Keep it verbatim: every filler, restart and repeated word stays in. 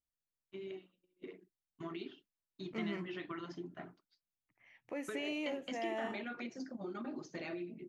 eh, morir y tener Ujú. mis recuerdos intactos. Pues Pero sí, o es, es que sea, también lo piensas como no me gustaría vivir